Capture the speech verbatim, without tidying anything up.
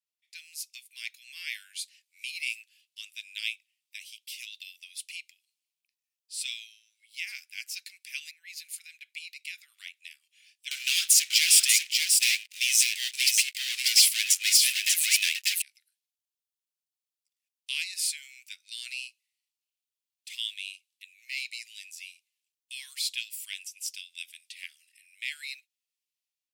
victims of Michael Myers meeting on the night that he killed all those people. So, yeah, that's a compelling reason for them to be together right now. They're not suggesting, suggesting these, all these people are best friends and they spend every night together. I assume that Lonnie, Tommy, and maybe Lindsay are still friends and still live in town, and Marion